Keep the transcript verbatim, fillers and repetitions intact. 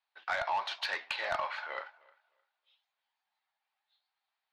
I ought to take care of her.